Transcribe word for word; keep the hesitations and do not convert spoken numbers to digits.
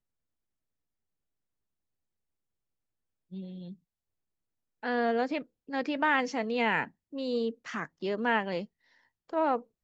อืมเออแล้วที่แล้วที่บ้านฉันเนี่ยมีผักเยอะมากเลยก็